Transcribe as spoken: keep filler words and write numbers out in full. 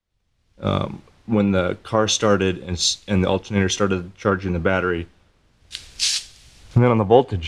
um, when the car started and, and the alternator started charging the battery. And then on the voltage